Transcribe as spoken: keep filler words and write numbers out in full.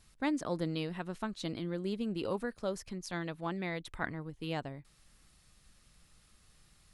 Friends old and new have a function in relieving the over-close concern of one marriage partner with the other.